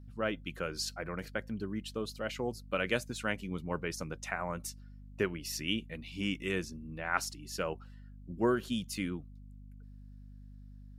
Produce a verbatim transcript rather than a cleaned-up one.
right? Because I don't expect him to reach those thresholds. But I guess this ranking was more based on the talent that we see, and he is nasty. So were he to